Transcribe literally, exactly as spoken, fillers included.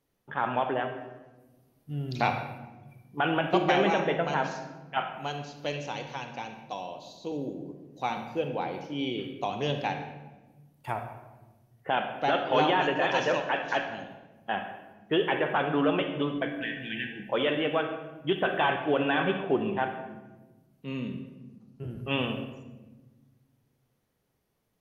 ขามม็อบแล้วครับมันมันต้องไม่จำเป็นต้องทำครับมันเป็นสายทางการต่อสู้ความเคลื่อนไหวที่ต่อเนื่องกันครับครับแล้วขออนุญาตเลยนะอาจจะอาจอ่าคืออาจจะฟังดูแล้วไม่ดูแปลกๆหน่อยนะขออนุญาตเรียกว่ายุทธการกวนน้ำให้ขุ่นครับอืมอืม